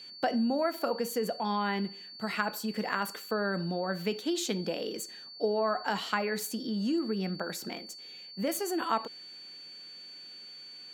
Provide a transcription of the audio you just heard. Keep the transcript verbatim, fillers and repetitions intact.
but more focuses on perhaps you could ask for more vacation days or a higher C E U reimbursement. This is an opportunity